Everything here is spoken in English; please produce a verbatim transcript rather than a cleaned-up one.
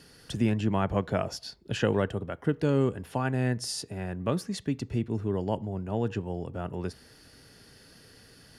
to the N G M I podcast, a show where I talk about crypto and finance and mostly speak to people who are a lot more knowledgeable about all this.